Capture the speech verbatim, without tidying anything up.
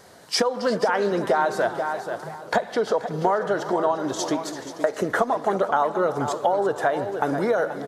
Children dying in Gaza, pictures of murders going on in the streets. It can come up under algorithms all the time, and we are